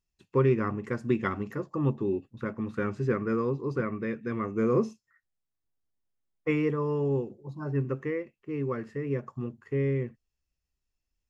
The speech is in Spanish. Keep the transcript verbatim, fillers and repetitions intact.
poligámicas, bigámicas, como tú, o sea, como sean, si sean de dos o sean de, de más de dos, pero, o sea, siento que, que igual sería como que